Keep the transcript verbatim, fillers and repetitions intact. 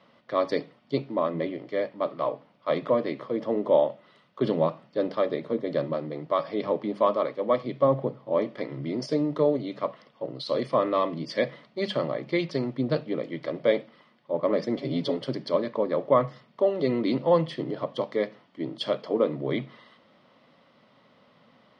價值億萬美元嘅物流喺該地區通過。佢仲話，印太地區嘅人民明白氣候變化帶嚟嘅威脅，包括海平面升高以及洪水泛濫，而且呢場危機正變得越嚟越緊迫。賀錦麗星期二仲出席咗一個有關供應鏈安全與合作嘅圓桌討論會。